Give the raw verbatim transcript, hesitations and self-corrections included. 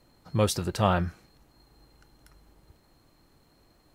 most of the time.